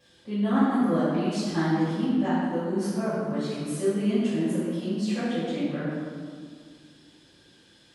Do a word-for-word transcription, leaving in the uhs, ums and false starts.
Do not neglect each time to heap back the loose earth which concealed the entrance of the king's treasure chamber.